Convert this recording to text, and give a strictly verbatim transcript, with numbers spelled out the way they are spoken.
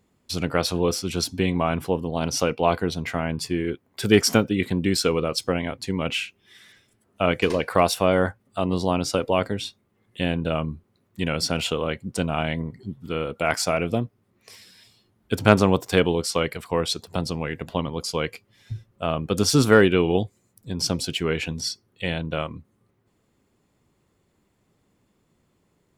an aggressive list is just being mindful of the line of sight blockers and trying to, to the extent that you can do so without spreading out too much, uh, get like crossfire on those line of sight blockers and, um, you know, essentially like denying the backside of them. It depends on what the table looks like. Of course, it depends on what your deployment looks like. Um, but this is very doable in some situations. And, um,